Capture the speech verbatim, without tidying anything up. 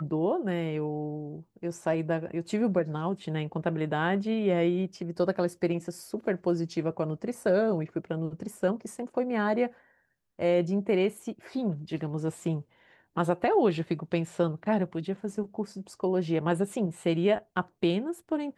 mudou, né? Eu, eu saí da. Eu tive o burnout, né, em contabilidade, e aí tive toda aquela experiência super positiva com a nutrição, e fui para nutrição, que sempre foi minha área, eh, de interesse fim, digamos assim. Mas até hoje eu fico pensando, cara, eu podia fazer o curso de psicologia, mas assim, seria apenas por, en-